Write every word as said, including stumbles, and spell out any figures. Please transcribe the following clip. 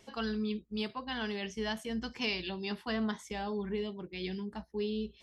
Con mi, mi época en la universidad siento que lo mío fue demasiado aburrido porque yo nunca fui